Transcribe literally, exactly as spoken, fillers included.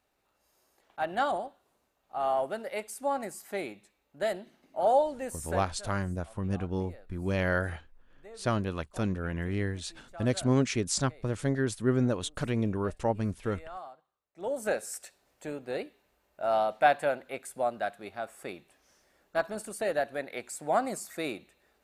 And now, uh, when the X one is fed, then all this... For the last time that formidable beware sounded like thunder in her ears. The next moment she had snapped with her fingers the ribbon that was cutting into her throbbing throat. They are closest to the uh, pattern X one that we have fed. That means to say that when X one is fed,